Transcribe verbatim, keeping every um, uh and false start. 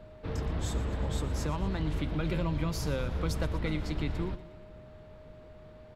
On saute, on saute. C'est vraiment magnifique, malgré l'ambiance post-apocalyptique et tout.